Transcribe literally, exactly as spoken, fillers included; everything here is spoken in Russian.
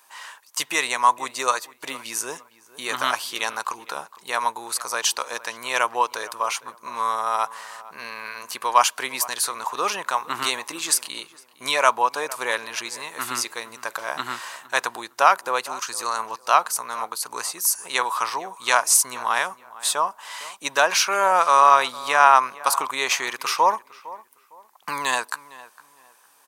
Теперь я могу делать превизы, и это uh-huh. охеренно круто. Я могу сказать, что это не работает ваш, э, э, типа ваш превиз, нарисованный художником, uh-huh. геометрический, не работает в реальной жизни, uh-huh. физика не такая. Uh-huh. Это будет так, давайте лучше сделаем вот так, со мной могут согласиться. Я выхожу, я снимаю все, и дальше э, я, поскольку я еще и ретушер,